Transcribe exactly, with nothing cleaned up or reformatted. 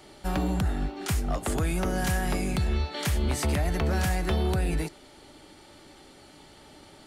Of where you lie, misguided by the way they